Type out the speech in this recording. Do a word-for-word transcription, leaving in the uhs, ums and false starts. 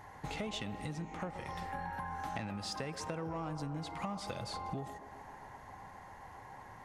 Communication isn't perfect, and the mistakes that arise in this process will